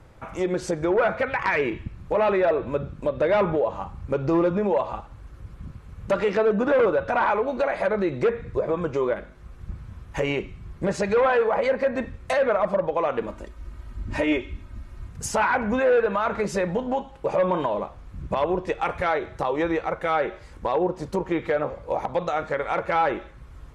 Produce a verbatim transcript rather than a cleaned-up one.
iyo masagawaa ka dhaxay walaalayaal ma dagaal buu ahaa ma dawladnimo ahaa daqiiqada gudahooda qaraxa lagu galay xeradii geb waxba ma joogaan haye masagawaa wax yar kadib eber afar boqol aa dhimatay haye saacad gudaheeda ma arkaysa budbud waxba ma noola baabuurtii arkaay taawiyadii arkaay baabuurtii turkiga keena oo xabada aan karin arkaay